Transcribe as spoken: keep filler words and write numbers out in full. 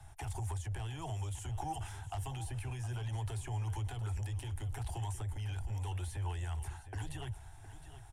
quatre fois supérieur en mode secours afin de sécuriser l'alimentation en eau potable des quelques quatre-vingt-cinq mille dans de Sévrien. Le directeur